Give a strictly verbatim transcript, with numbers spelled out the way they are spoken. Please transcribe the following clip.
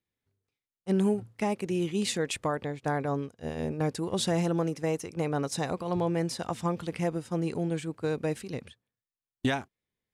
En hoe kijken die researchpartners daar dan uh, naartoe als zij helemaal niet weten? Ik neem aan dat zij ook allemaal mensen afhankelijk hebben van die onderzoeken bij Philips. Ja,